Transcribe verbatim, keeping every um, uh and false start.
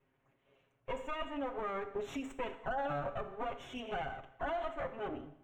It says in the word that she spent all of what she had, all of her money,